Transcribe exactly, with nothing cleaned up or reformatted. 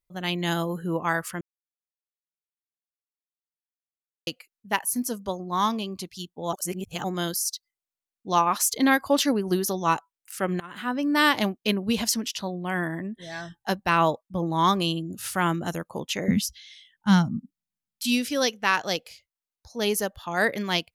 that I know who are from like that sense of belonging to people almost lost in our culture. We lose a lot from not having that. And, and we have so much to learn yeah. about belonging from other cultures. Um, do you feel like that like plays a part in like